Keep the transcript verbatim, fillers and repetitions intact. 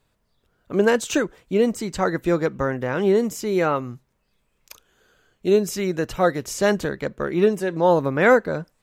I mean, that's true. You didn't see Target Field get burned down. You didn't see um. You didn't see the Target Center get burned. You didn't see Mall of America.